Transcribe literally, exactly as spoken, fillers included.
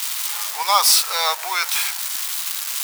у нас будет